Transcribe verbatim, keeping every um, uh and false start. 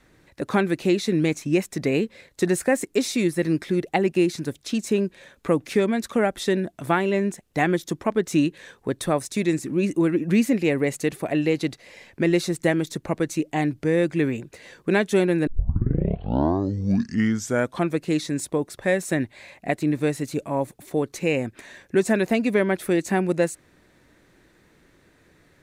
The convocation met yesterday to discuss issues that include allegations of cheating, procurement corruption, violence, damage to property, where twelve students re- were recently arrested for alleged malicious damage to property and burglary. We're now joined on the who is a convocation spokesperson at the University of Fort Hare. Luthando, thank you very much for your time with us.